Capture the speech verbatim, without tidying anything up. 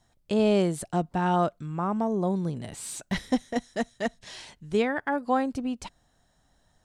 is about mama loneliness. There are going to be times